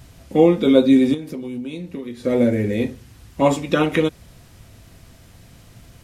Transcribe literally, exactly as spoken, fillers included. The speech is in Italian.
Oltre alla dirigenza movimento e sala relè, ospita anche la